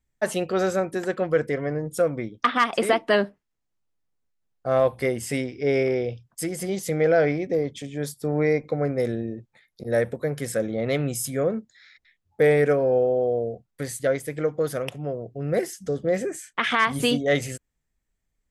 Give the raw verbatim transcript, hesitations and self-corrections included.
cien cosas antes de convertirme en un zombie. Ajá, ¿Sí? exacto. Ah, ok, sí. eh, sí, sí, sí me la vi. De hecho, yo estuve como en el, en la época en que salía en emisión, pero pues ya viste que lo pausaron como un mes, dos meses. Ajá, Y sí, sí. ahí sí.